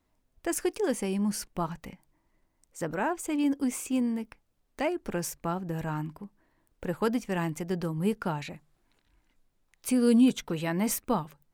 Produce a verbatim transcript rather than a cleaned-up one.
та схотілося йому спати. Забрався він у сінник та й проспав до ранку. Приходить вранці додому і каже: «Цілу нічку я не спав.